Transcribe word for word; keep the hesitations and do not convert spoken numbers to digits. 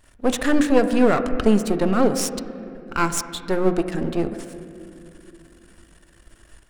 "Which country of Europe pleased you the most?" asked the rubicund youth.